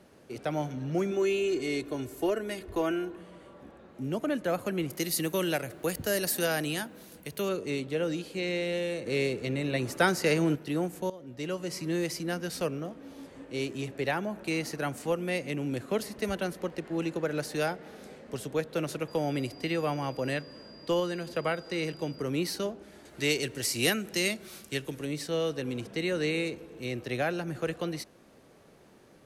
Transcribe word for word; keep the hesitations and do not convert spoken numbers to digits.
Estamos muy, muy eh, conformes con, no con el trabajo del Ministerio, sino con la respuesta de la ciudadanía. Esto, eh, ya lo dije eh, en, en la instancia, es un triunfo de los vecinos y vecinas de Osorno eh, y esperamos que se transforme en un mejor sistema de transporte público para la ciudad. Por supuesto, nosotros como Ministerio vamos a poner todo de nuestra parte, es el compromiso del presidente y el compromiso del Ministerio de entregar las mejores condiciones.